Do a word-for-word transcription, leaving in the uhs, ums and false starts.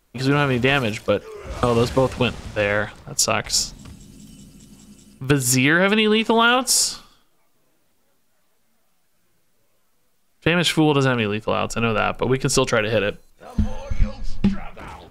because we don't have any damage, but oh, those both went there. That sucks. Vizier have any lethal outs? Famished Fool doesn't have any lethal outs, I know that, but we can still try to hit it.